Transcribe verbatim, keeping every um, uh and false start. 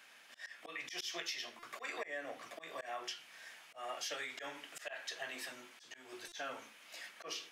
Well, it just switches them completely in or completely out, uh, so you don't affect anything to do with the tone. Because